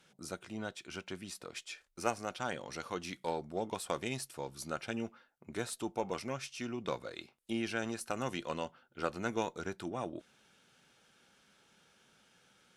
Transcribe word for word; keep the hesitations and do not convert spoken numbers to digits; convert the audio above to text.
zaklinać rzeczywistość. Zaznaczają, że chodzi o błogosławieństwo w znaczeniu gestu pobożności ludowej i że nie stanowi ono żadnego rytuału.